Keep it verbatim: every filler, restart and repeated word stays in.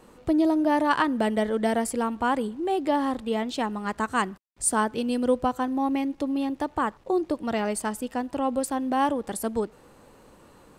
Penyelenggaraan Bandar Udara Silampari, Mega Hardiansyah mengatakan, saat ini merupakan momentum yang tepat untuk merealisasikan terobosan baru tersebut.